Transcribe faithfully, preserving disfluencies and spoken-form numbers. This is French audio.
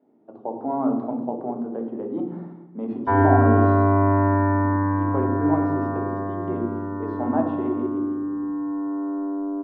À trois points, trente-trois points au total, tu l'as dit. Mais effectivement, euh, il faut aller plus loin que ces statistiques et, et son match est, est,